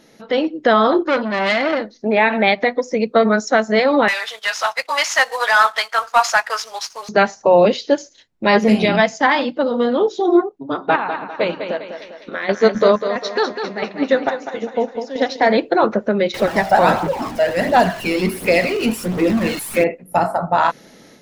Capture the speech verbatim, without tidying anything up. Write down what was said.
Tentando, né? Minha meta é conseguir pelo menos fazer um. Aí hoje em dia eu só fico me segurando, tentando forçar aqui os músculos das costas, mas um dia vai Sim. sair pelo menos uma, uma barra feita. Mas eu tô praticando, porque vai que um dia eu participar de um concurso, eu já estarei pronta também, de qualquer forma. Pronto, é verdade, porque eles querem isso mesmo, eles querem que faça barra.